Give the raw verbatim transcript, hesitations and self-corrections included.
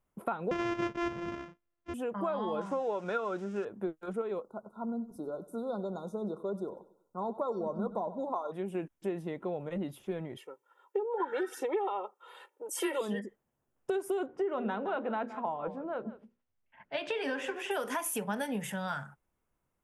反过就是怪我说我没有，就是比如说有他他们几个自愿跟男生一起喝酒，然后怪我没有保护好，就是这些跟我们一起去的女生，就莫名其妙。这种对，所以这种难怪要跟他吵，真的。哎，这里头是不是有他喜欢的女生啊？